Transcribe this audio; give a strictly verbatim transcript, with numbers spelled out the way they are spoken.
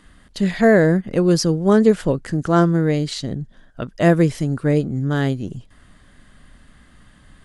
To her, it was a wonderful conglomeration of everything great and mighty.